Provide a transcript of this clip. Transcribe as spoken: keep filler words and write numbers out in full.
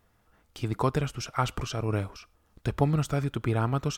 και ειδικότερα στους άσπρους αρουραίους. Το επόμενο στάδιο του πειράματος